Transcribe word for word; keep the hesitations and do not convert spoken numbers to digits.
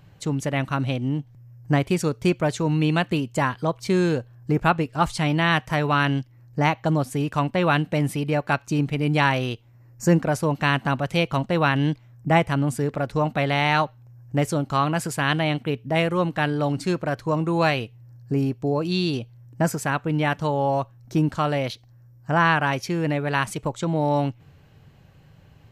ชุมแสดงความเห็นในที่สุดที่ประชุมมีมติจะลบชื่อ Republic of China ไต้หวันและกำหนดสีของไต้หวันเป็นสีเดียวกับจีนแผ่นดินใหญ่ซึ่งกระทรวงการต่างประเทศของไต้หวันได้ทำหนังสือประท้วงไปแล้วในส่วนของนักศึกษาในอังกฤษได้ร่วมกันลงชื่อประท้วงด้วยลีปัวอี้นักศึกษาปริญญาโท King College ล่ารายชื่อในเวลาสิบหกชั่วโมง